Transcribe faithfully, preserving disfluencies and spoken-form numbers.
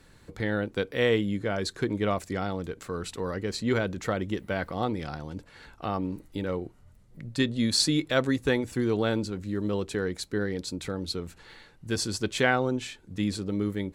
apparent that, A, you guys couldn't get off the island at first, or I guess you had to try to get back on the island. Um, you know, did you see everything through the lens of your military experience in terms of this is the challenge, these are the moving